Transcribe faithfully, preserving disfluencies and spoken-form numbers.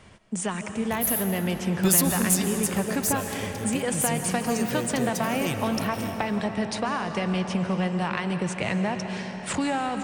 Sagt die Leiterin der Mädchenchorende, Angelika Küpper. Sie ist seit zweitausendvierzehn dabei und hat beim Repertoire der Mädchenchorende einiges geändert. Früher